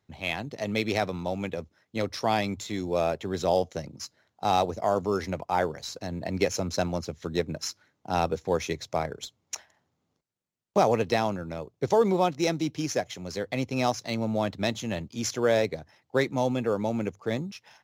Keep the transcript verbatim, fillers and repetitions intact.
hand and maybe have a moment of, you know, trying to uh, to resolve things uh, with our version of Iris and, and get some semblance of forgiveness uh, before she expires. Wow, what a downer note. Before we move on to the M V P section, was there anything else anyone wanted to mention? An Easter egg, a great moment, or a moment of cringe?